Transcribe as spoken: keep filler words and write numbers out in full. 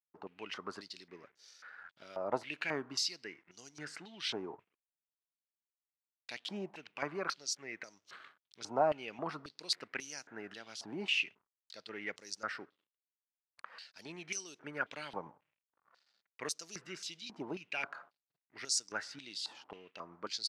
чтобы больше бы зрителей было. Развлекаю беседой, но не слушаю. Какие-то поверхностные там знания, может быть, просто приятные для вас вещи, которые я произношу, они не делают меня правым. Просто вы здесь сидите, вы и так уже согласились, что там большинство